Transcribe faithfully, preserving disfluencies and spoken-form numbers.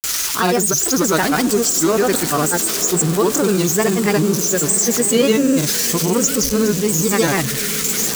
А я заканчиваю четвертый класс. С ботом нельзя границы с всеми. Воздушную друзья.